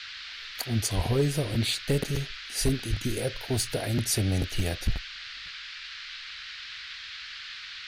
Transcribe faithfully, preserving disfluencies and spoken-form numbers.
Unsere Häuser und Städte sind in die Erdkruste einzementiert.